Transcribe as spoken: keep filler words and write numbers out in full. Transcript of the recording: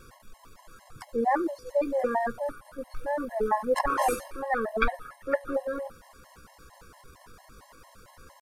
Là, c'est de la construction de la réparation de la